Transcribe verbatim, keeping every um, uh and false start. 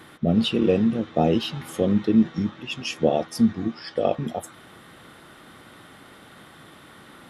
Manche Länder weichen von den üblichen schwarzen Buchstaben ab.